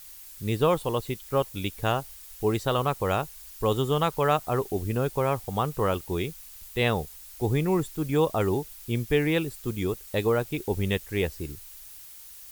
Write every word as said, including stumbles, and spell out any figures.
নিজৰ চলচ্চিত্ৰত লিখা, পৰিচালনা কৰা, প্ৰযোজনা কৰা আৰু অভিনয় কৰাৰ সমান্তৰালকৈ তেওঁ কোহিনুৰ ষ্টুডিঅ' আৰু ইম্পেৰিয়েল ষ্টুডিঅ'ত এগৰাকী অভিনেত্ৰী আছিল।